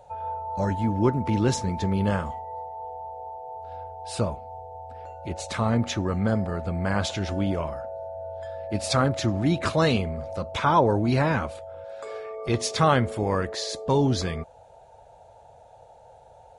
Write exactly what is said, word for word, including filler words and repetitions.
or you wouldn't be listening to me now. So, it's time to remember the masters we are. It's time to reclaim the power we have. It's time for exposing